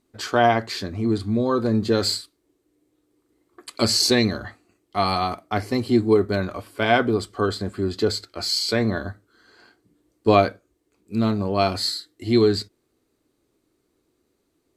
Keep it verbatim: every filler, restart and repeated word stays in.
attraction. He was more than just a singer. Uh, I think he would have been a fabulous person if he was just a singer. But nonetheless, he was